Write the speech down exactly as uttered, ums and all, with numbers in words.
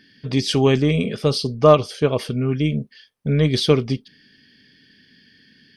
Ur d-ittwali taṣeddart ɣef nnuli nnig-s ur d-ikkat.